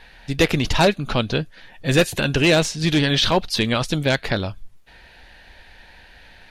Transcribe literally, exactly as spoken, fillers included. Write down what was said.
die Decke nicht halten konnte, ersetzte Andreas sie durch eine Schraubzwinge aus dem Werkkeller.